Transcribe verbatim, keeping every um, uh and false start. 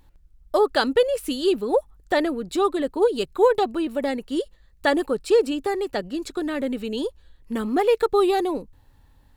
ఓ company CEO తన ఉద్యోగులకు ఎక్కువ డబ్బు ఇవ్వడానికి తనకొచ్చే జీతాన్ని తగ్గించుకున్నాడని విని నమ్మలేకపోయాను.